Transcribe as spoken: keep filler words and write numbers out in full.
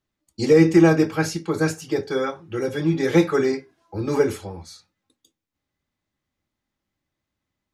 Il a été l'un des principaux instigateurs de la venue des Récollets en Nouvelle-France.